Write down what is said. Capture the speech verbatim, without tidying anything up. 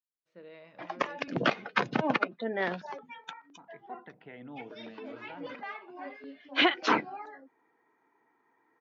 Essere uno dei... Oh, my goodness. Ma il fatto è che è enorme,